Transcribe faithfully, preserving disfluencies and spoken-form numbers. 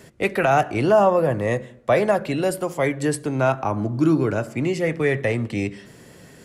ఇక్కడ ఇలా అవగానే పైన కిల్లర్స్తో ఫైట్ చేస్తున్న ఆ ముగ్గురు కూడా ఫినిష్ అయిపోయే టైంకి